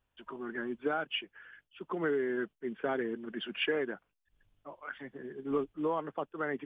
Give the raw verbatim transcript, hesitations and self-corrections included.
su come organizzarci, su come pensare non risucceda. No, lo, lo hanno fatto bene